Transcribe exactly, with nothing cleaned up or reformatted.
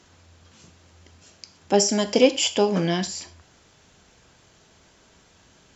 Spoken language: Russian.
посмотреть что у нас